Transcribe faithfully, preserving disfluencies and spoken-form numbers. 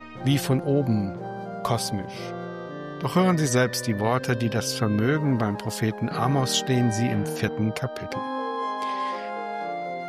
wie von oben, kosmisch. Doch hören Sie selbst die Worte, die das vermögen. Beim Propheten Amos stehen sie im vierten Kapitel.